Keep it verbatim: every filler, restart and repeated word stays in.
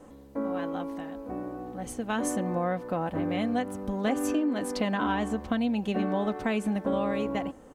Oh, I love that. Less of us and more of God. Amen. Let's bless him. Let's turn our eyes upon him and give him all the praise and the glory that